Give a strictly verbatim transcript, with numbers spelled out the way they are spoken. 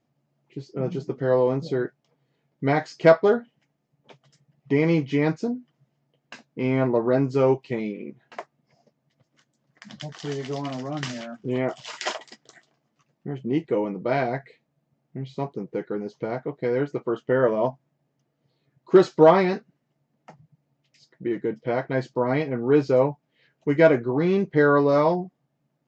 just uh, just the parallel insert. Max Kepler, Danny Jansen, and Lorenzo Cain. Hopefully they go on a run here. Yeah. There's Nico in the back. There's something thicker in this pack. Okay, there's the first parallel. Chris Bryant. This could be a good pack. Nice Bryant and Rizzo. We got a green parallel